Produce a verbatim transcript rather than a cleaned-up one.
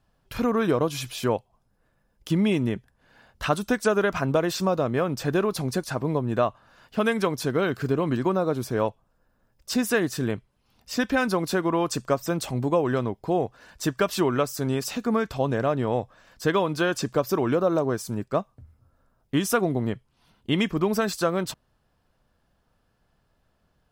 퇴로를 열어주십시오. 김미희님, 다주택자들의 반발이 심하다면 제대로 정책 잡은 겁니다. 현행 정책을 그대로 밀고 나가주세요. 칠사일칠님, 실패한 정책으로 집값은 정부가 올려놓고 집값이 올랐으니 세금을 더 내라뇨. 제가 언제 집값을 올려달라고 했습니까? 일사공공님, 이미 부동산 시장은